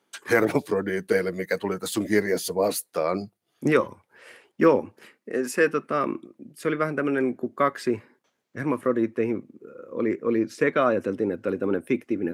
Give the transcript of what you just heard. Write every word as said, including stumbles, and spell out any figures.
hermafrodiiteille, mikä tuli tässä sun kirjassa vastaan. Joo, joo. Se, tota, se oli vähän tämmöinen niin kuin kaksi, hermafrodiitteihin oli, oli sekä ajateltiin, että oli tämmöinen fiktiivinen